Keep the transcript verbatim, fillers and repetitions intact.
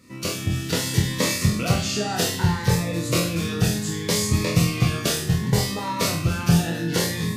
Bloodshot eyes.